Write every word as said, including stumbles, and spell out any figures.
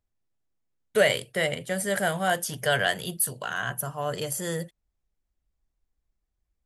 对对，就是可能会有几个人一组啊，之后也是